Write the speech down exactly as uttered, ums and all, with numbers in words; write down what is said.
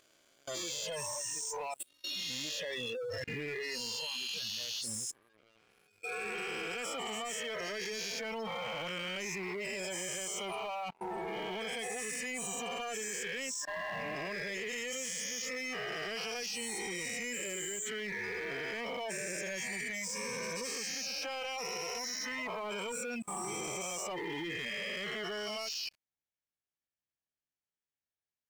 That's it from us here at the Rugby Engine Channel. What an amazing weekend that we've had so far. I want to thank all the teams who took part in this event. I want to thank Eddie Evans especially. Congratulations on your tenth anniversary. Bangkok International Team. And also a special shout out to the commentary by the Hilton for putting us up for the weekend. Thank you very much.